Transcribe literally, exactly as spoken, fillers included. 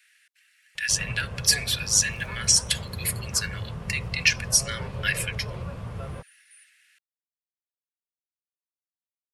Der Sender bzw. Sendemast trug aufgrund seiner Optik den Spitznamen Eiffelturm.